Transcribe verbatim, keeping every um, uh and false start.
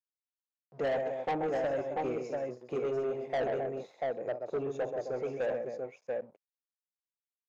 That homicide case is giving me headaches, the police officer said.